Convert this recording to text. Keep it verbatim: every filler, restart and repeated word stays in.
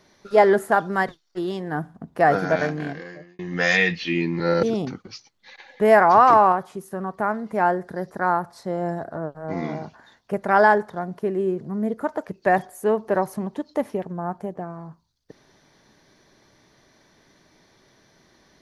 Yellow Submarine, ok, ti verrà in mente. eh, Imagine, Sì, tutte queste, tutte, però ci sono tante altre tracce, mm, eh, che tra l'altro anche lì, non mi ricordo che pezzo, però sono tutte firmate da